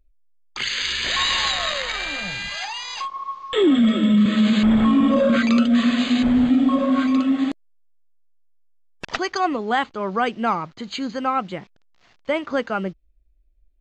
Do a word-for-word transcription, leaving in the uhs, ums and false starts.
Click on the left or right knob to choose an object. Then click on the